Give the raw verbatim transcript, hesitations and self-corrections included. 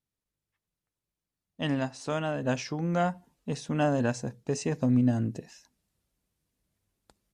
En la zona de la Yunga es una de las especies dominantes.